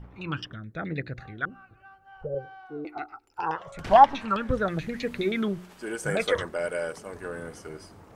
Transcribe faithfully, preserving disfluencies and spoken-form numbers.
עם משכנתה מלכתחילה. הסיטואציה שאנחנו רואים פה זה אנשים שכאילו... Dude, this thing's fucking badass. I don't care what anyone says.